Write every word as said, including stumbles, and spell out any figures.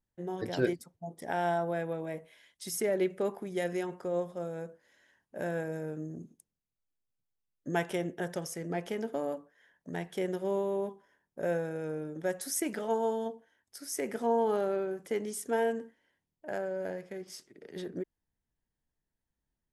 Tellement Et tu- regardé tourmenter. Ah ouais, ouais, ouais. Tu sais, à l'époque où il y avait encore euh, euh, McEn... Attends, c'est McEnroe, McEnroe, euh, bah, tous ces grands, tous ces grands euh, tennisman. euh, que- je-